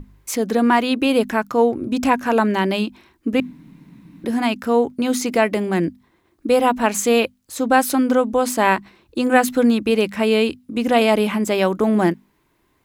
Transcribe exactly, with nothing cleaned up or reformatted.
सोद्रोमारि बेरेखाखौ बिथा खालामनानै ब्रिटिश होनायखौ नेवसिगारदोंमोन। बेराफारसे सुभाष चन्द्र बसआ इंराजफोरनि बेरेखायै बिग्रायारि हानजायाव दंमोन।